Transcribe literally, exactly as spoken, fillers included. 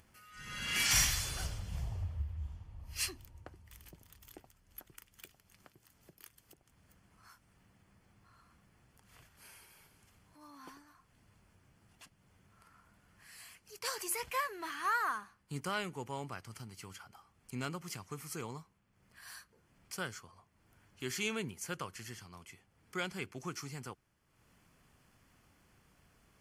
我完了！你到底在干嘛？你答应过帮我摆脱他的纠缠的，你难道不想恢复自由了？再说了，也是因为你才导致这场闹剧，不然他也不会出现在我。